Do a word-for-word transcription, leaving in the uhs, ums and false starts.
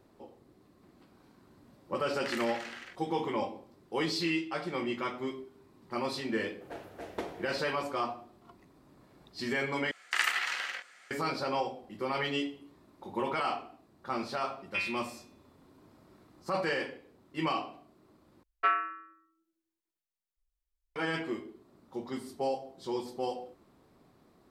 私たちの故国のおいしい秋の味覚、楽しんでいらっしゃいますか？自然の恵生産者の営みに心から感謝いたします。さて、今輝く国スポ、小スポ